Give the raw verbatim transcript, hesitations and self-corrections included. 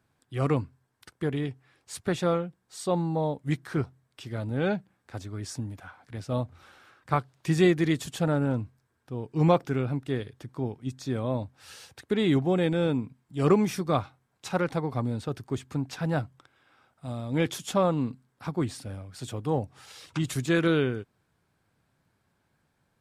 여름, 특별히 스페셜 썸머 위크 기간을 가지고 있습니다. 그래서 각 디제이들이 추천하는 또 음악들을 함께 듣고 있지요. 특별히 이번에는 여름 휴가 차를 타고 가면서 듣고 싶은 찬양을 추천하고 있어요. 그래서 저도 이 주제를